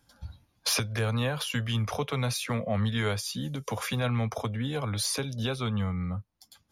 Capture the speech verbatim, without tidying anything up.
Cette dernière subit une protonation en milieu acide pour finalement produire le sel diazonium.